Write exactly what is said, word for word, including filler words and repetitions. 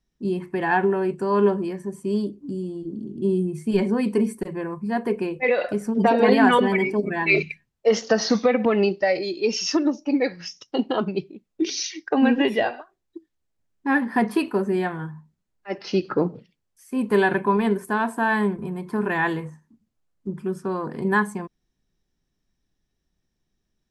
y esperarlo y todos los días así. Y, y sí, es muy triste, pero fíjate que Pero es una dame historia el basada en nombre hechos porque reales. está súper bonita y esos son los que me gustan a mí. ¿Cómo se Mm. llama? Ah, Hachiko se llama. A chico. Sí, te la recomiendo. Está basada en, en hechos reales, incluso en Asia.